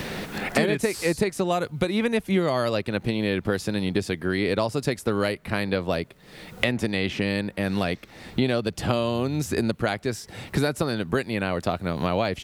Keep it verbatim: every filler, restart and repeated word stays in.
Dude, and it, take, it takes a lot of, but even if you are like an opinionated person and you disagree, it also takes the right kind of like intonation and like, you know, the tones in the practice. Because that's something that Brittany and I were talking about, my wife.